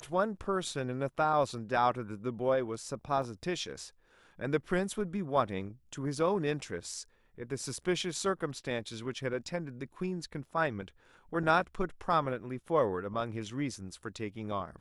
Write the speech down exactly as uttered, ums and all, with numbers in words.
One person in a thousand doubted that the boy was supposititious, and the prince would be wanting, to his own interests, if the suspicious circumstances which had attended the queen's confinement were not put prominently forward among his reasons for taking arms.